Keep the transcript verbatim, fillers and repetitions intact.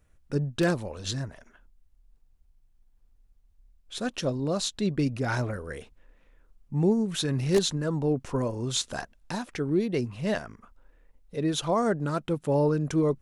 The devil is in him. Such a lusty beguilery moves in his nimble prose that after reading him it is hard not to fall into a